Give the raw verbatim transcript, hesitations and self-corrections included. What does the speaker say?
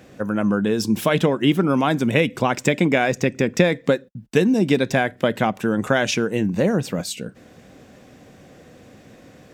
whatever number it is, and Fytor even reminds them, hey, clock's ticking, guys, tick, tick, tick. But then they get attacked by Copter and Crasher in their thruster.